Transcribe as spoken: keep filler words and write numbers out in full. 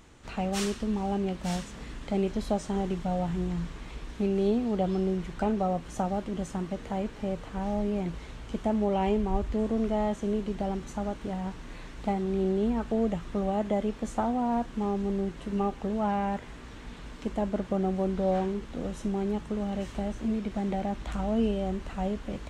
Taiwan itu malam ya guys, dan itu suasana di bawahnya. Ini udah menunjukkan bahwa pesawat udah sampai Taipei, Thailand. Kita mulai mau turun guys, ini di dalam pesawat ya. Dan ini aku udah keluar dari pesawat, mau menuju mau keluar. Kita berbondong-bondong tuh semuanya keluar ya guys. Ini di bandara Taoyuan, Taipei,